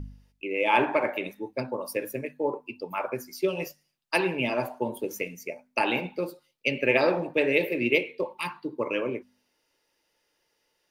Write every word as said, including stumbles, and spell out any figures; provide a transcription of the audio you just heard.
ideal para quienes buscan conocerse mejor y tomar decisiones alineadas con su esencia. Talentos, entregado en un P D F directo a tu correo electrónico.